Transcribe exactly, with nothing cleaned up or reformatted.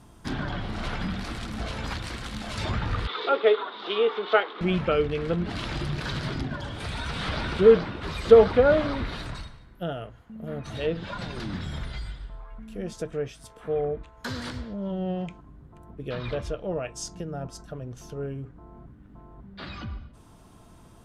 Okay, he is in fact reboning them. Good doggo. Oh, okay. Curious decorations, poor. Oh, could be going better. Alright, Skin Lab's coming through.